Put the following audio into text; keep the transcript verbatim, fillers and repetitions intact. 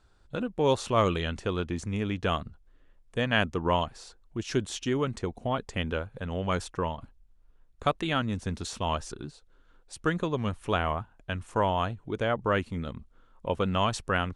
Let it boil slowly until it is nearly done. Then add the rice, which should stew until quite tender and almost dry. Cut the onions into slices, sprinkle them with flour and fry, without breaking them, of a nice brown